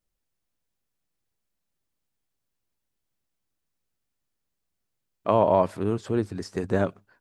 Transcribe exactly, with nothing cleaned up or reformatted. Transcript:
اه اه، فلوس سهولة الاستخدام.